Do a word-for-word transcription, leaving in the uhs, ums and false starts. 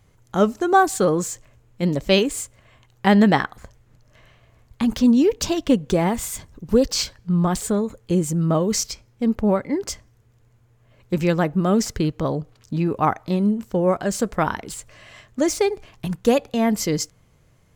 of the muscles in the face and the mouth. And can you take a guess which muscle is most important? If you're like most people, you are in for a surprise. Listen and get answers